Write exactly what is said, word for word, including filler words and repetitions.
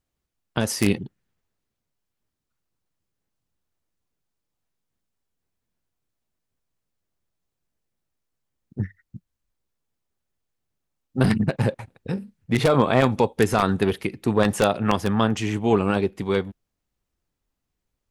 Eh sì, diciamo è un po' pesante perché tu pensa, no, se mangi cipolla non è che ti puoi